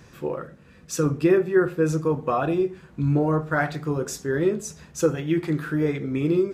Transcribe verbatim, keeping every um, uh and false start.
for. So give your physical body more practical experience so that you can create meaning